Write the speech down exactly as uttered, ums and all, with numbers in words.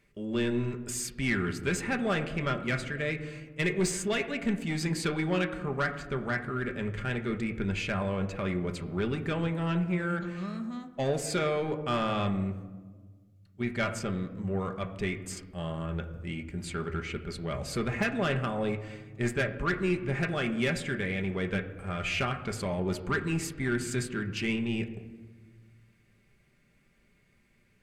Lynn Spears. This headline came out yesterday, and it was slightly confusing, so we want to correct the record and kind of go deep in the shallow and tell you what's really going on here. Mm-hmm. Also, um, we've got some more updates on the conservatorship as well. So the headline, Holly, is that Britney, the headline yesterday anyway, that uh, shocked us all, was Britney Spears' sister Jamie